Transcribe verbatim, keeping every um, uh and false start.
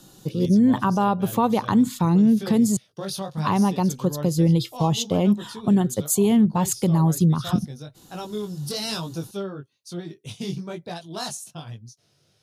reden, aber bevor wir anfangen, können Sie sich einmal ganz kurz persönlich vorstellen und uns erzählen, was genau Sie machen.